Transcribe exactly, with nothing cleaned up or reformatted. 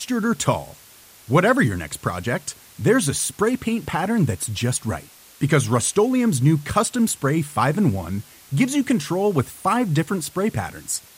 or tall. Whatever your next project, there's a spray paint pattern that's just right. Because Rust-Oleum's new Custom Spray five in one gives you control with five different spray patterns.